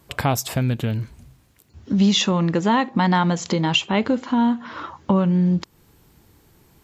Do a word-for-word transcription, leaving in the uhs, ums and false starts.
Podcast vermitteln? Wie schon gesagt, mein Name ist Lena Schweighöfer und